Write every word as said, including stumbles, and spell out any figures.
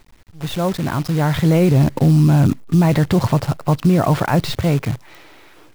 besloten een aantal jaar geleden om uh, mij daar toch wat, wat meer over uit te spreken.